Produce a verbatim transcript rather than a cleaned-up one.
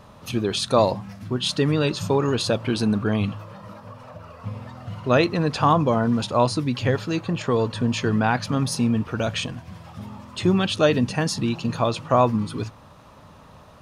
through their skull, which stimulates photoreceptors in the brain. Light in the tom barn must also be carefully controlled to ensure maximum semen production. Too much light intensity can cause problems with